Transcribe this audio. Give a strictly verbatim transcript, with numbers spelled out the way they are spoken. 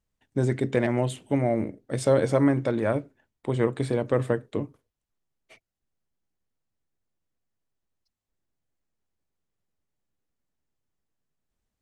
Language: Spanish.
Desde que tenemos como esa, esa mentalidad, pues yo creo que sería perfecto.